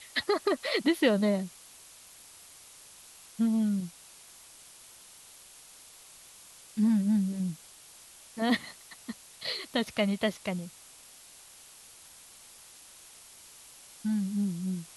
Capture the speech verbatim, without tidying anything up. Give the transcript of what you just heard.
ですよね。うん。うんうんうん。確かに確かに。うんうんうん。